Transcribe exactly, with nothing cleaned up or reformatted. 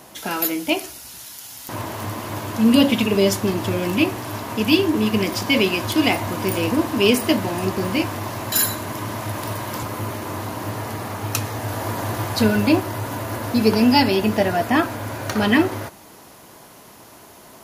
కావాలంటే ఇందులో చిటికెడు వేస్తున్నాను చూడండి. ఇది మీకు నచ్చితే వేయచ్చు, లేకపోతే లేదు. వేస్తే బాగుంటుంది. చూడండి ఈ విధంగా వేగిన తర్వాత మనం